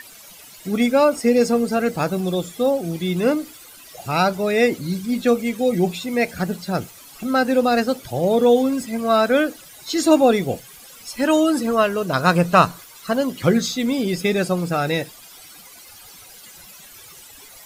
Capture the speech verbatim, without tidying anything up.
우리가 세례성사를 받음으로써 우리는 과거에 이기적이고 욕심에 가득 찬, 한마디로 말해서 더러운 생활을 씻어버리고 새로운 생활로 나가겠다 하는 결심이 이 세례성사 안에